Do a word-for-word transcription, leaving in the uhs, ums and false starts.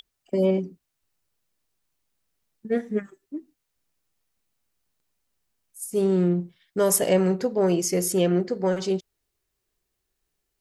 É. Uhum. Sim. Nossa, é muito bom isso. E assim, é muito bom a gente